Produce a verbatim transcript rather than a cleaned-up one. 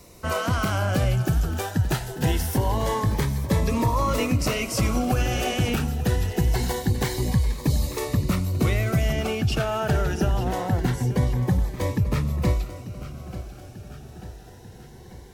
Before the morning takes you away, we're in each other's arms.